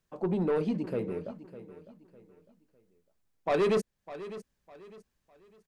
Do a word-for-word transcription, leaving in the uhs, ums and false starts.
आपको भी नो ही दिखाई देगा।